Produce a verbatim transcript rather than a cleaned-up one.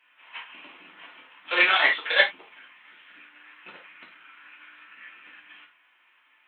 Pretty nice, okay?